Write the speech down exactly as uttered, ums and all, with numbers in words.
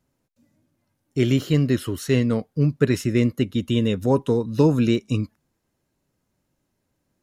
Eligen de su seno un presidente que tiene voto doble en